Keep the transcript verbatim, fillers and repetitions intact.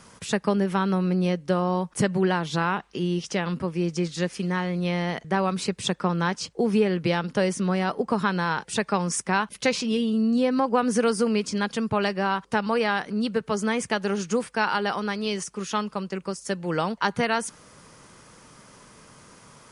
Przekonywano mnie do cebularza i chciałam powiedzieć, że finalnie dałam się przekonać. Uwielbiam, to jest moja ukochana przekąska. Wcześniej nie mogłam zrozumieć, na czym polega ta moja niby poznańska drożdżówka, ale ona nie jest z kruszonką, tylko z cebulą. A teraz